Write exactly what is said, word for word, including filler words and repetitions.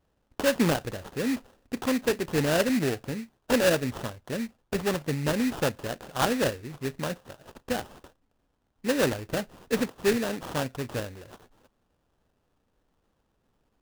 Talking about pedestrians, the conflict between urban walking and urban cycling is one of the many subjects I raise with my first guest. Leah Loper is a freelance cycling journalist.